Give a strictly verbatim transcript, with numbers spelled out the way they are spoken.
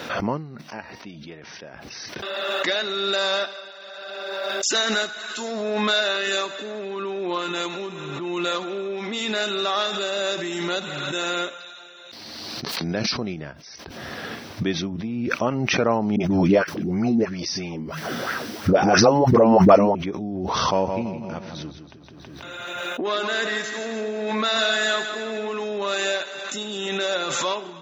همان عهدی گرفته است. کلا سنكتب ما يقول ونمد له من العذاب مدا. نچنین است، به زودی آنچه را میگوید مینویسیم و عذاب را برای او خواهیم افزود. ونرثه ما يقول ويأتينا فردا.